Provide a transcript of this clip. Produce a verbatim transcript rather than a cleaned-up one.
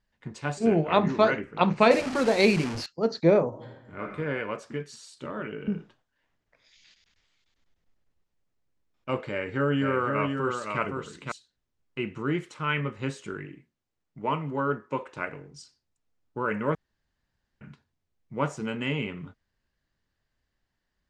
Contestant, Ooh, are I'm you fi- ready for I'm this? fighting for the eighties. Let's go. Okay, let's get started. Okay, here are your, here are uh, your first uh, categories. First ca- A Brief Time of History. One-word book titles. We're in North. What's in a name?